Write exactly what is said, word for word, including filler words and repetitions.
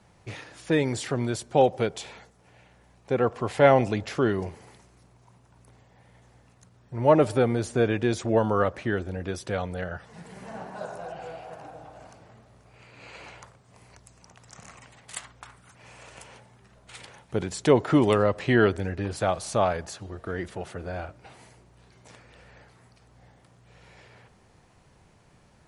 things from this pulpit that are profoundly true. And one of them is that it is warmer up here than it is down there. But it's still cooler up here than it is outside, so we're grateful for that.